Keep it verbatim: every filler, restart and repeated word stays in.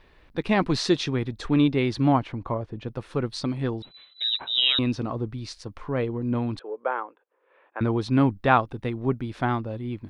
The camp was situated twenty days' march from Carthage at the foot of some hills. Lions and other beasts of prey were known to abound, and there was no doubt that they would be found that evening.